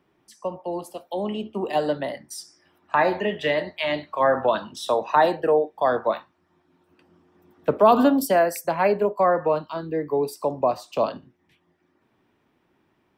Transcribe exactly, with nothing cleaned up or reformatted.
is composed of only two elements, hydrogen and carbon. So hydrocarbon. The problem says the hydrocarbon undergoes combustion.